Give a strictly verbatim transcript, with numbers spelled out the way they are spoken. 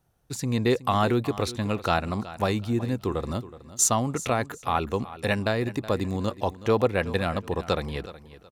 സിങ്ങിന്റെ ആരോഗ്യ പ്രശ്നങ്ങൾ കാരണം വൈകിയതിനെ തുടർന്ന് സൗണ്ട് ട്രാക്ക് ആൽബം രണ്ടായിരത്തി പതിമൂന്ന് ഒക്ടോബർ രണ്ടിനാണ് പുറത്തിറങ്ങിയത്.